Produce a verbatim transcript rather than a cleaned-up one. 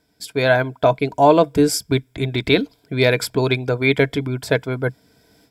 where I'm talking all of this bit in detail. We are exploring the weight attributes at Web